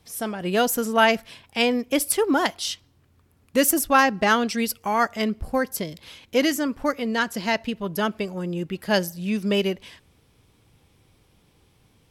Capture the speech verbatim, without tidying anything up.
somebody else's life, and it's too much. This is why boundaries are important. It is important not to have people dumping on you because you've made it